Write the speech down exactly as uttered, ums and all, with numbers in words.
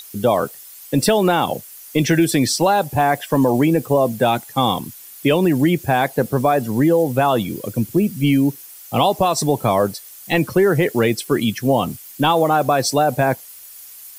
dark. Until now, introducing slab packs from arena club dot com, the only repack that provides real value, a complete view on all possible cards, and clear hit rates for each one. Now when I buy slab pack,